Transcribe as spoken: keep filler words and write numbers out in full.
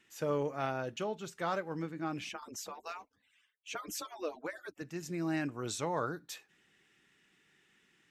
So uh, Joel just got it. We're moving on to Sean Solo. Sean Solo, where at the Disneyland Resort